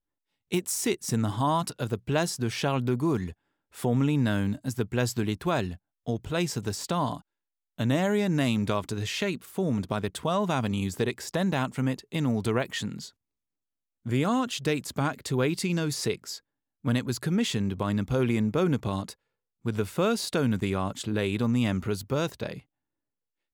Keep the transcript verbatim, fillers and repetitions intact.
It sits in the heart of the Place de Charles de Gaulle, formerly known as the Place de l'Étoile, or Place of the Star, an area named after the shape formed by the twelve avenues that extend out from it in all directions. The arch dates back to eighteen oh six, when it was commissioned by Napoleon Bonaparte, with the first stone of the arch laid on the emperor's birthday.